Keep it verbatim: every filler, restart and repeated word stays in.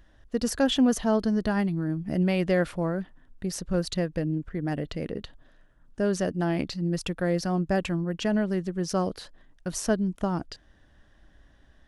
The discussion was held in the dining room, and may, therefore, be supposed to have been premeditated. Those at night in Mister Gray's own bedroom were generally the result of sudden thought.